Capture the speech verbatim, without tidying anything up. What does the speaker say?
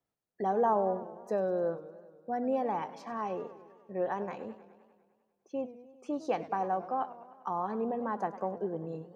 แล้วเราเจอว่าเนี่ยแหละใช่หรืออันไหนที่ที่เขียนไปแล้วก็อ๋ออันนี้มันมาจากตรงอื่นนี่